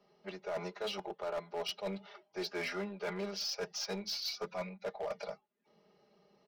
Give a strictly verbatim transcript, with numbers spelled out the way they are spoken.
britàniques ocuparen Boston des de juny de mil set-cents setanta-quatre.